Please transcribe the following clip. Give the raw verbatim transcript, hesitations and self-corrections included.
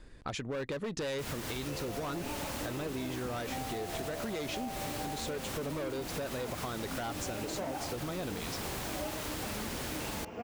I should work every day from eight until one, and my leisure I should give to recreation and to search for the motives that lay behind the crafts and assaults of my enemies.